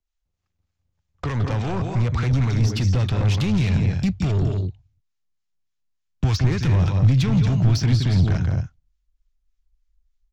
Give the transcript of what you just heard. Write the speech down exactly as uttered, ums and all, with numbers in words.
Кроме того, необходимо ввести дату рождения и пол. После этого введем букву с рисунка.